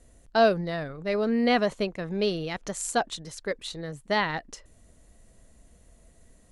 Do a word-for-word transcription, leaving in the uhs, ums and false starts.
Oh no, they will never think of me after such a description as that.